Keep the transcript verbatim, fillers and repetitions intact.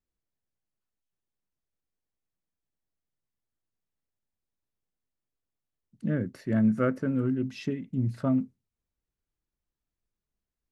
Evet, yani zaten öyle bir şey insan